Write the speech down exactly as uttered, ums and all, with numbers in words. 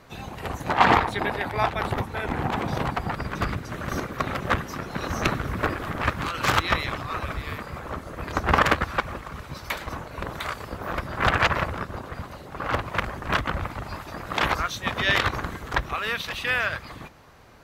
Jak się będzie chlapać, to wtedy. Ale wieje, ale wieje. Strasznie wieje, ale jeszcze się.